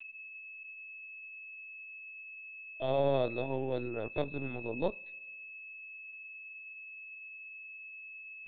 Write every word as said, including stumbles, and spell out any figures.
اه، اللي هو ال- قفز المظلات.